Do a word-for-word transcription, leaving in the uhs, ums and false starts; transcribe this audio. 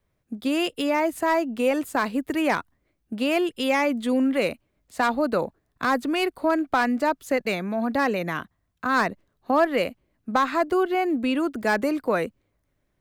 ᱜᱮᱼᱮᱭᱟᱭ ᱥᱟᱭ ᱜᱮᱞ ᱥᱟᱹᱦᱤᱛ ᱨᱮᱭᱟᱜ ᱜᱮᱞ ᱮᱭᱟᱭ ᱡᱩᱱ ᱨᱮ ᱥᱟᱦᱚ ᱫᱚ ᱟᱡᱢᱮᱨ ᱠᱷᱚᱱ ᱯᱟᱧᱡᱟᱵᱽ ᱥᱮᱫ ᱮ ᱢᱚᱦᱰᱟ ᱞᱮᱱᱟ ᱟᱨ ᱦᱚᱨ ᱨᱮ ᱵᱟᱦᱟᱫᱩᱨ ᱨᱮᱱ ᱵᱤᱨᱩᱫᱷ ᱜᱟᱫᱮᱞ ᱠᱚᱭ